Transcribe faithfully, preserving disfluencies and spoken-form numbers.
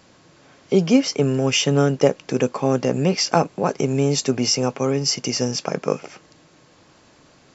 IT gives emotional depth to the core that makes up what IT means to be Singaporean citizens by birth